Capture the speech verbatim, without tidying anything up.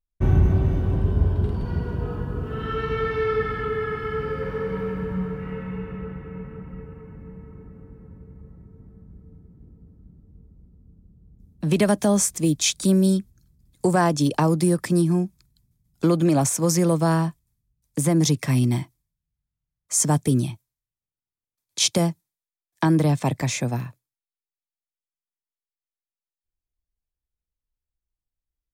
Vydavatelství Čtimí uvádí audioknihu Ludmila Svozilová Zemřikajne. Svatyně. Čte Andrea Farkašová.